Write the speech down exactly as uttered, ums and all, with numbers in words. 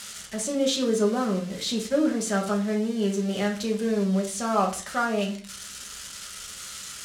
As soon as she was alone, she threw herself on her knees in the empty room with sobs, crying,